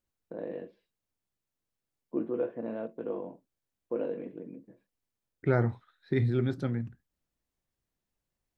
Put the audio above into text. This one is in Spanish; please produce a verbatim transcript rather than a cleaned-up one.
Es cultura general, pero fuera de mis límites. Claro, sí, lo mío también.